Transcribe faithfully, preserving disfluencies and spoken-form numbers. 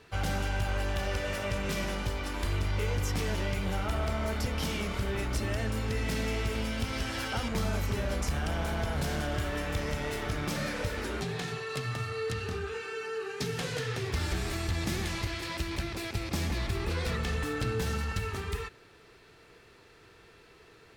It's getting hard to keep pretending I'm worth your time.